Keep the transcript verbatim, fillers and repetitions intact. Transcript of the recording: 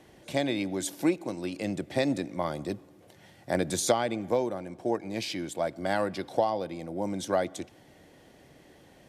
Kennedy was frequently independent-minded, and a deciding vote on important issues like marriage equality and a woman's right to